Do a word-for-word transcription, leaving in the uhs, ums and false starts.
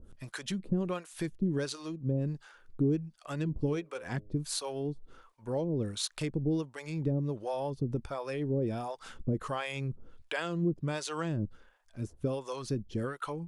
And could you count on fifty resolute men, good, unemployed but active souls, brawlers capable of bringing down the walls of the Palais Royal by crying, "Down with Mazarin," as fell those at Jericho?